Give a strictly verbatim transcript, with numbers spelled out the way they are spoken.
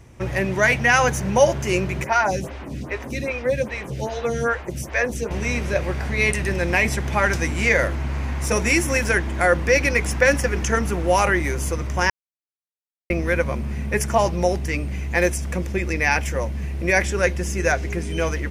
And right now it's molting because it's getting rid of these older, expensive leaves that were created in the nicer part of the year. So these leaves are, are big and expensive in terms of water use, so the plant is getting rid of them. It's called molting, and it's completely natural. And you actually like to see that because you know that you're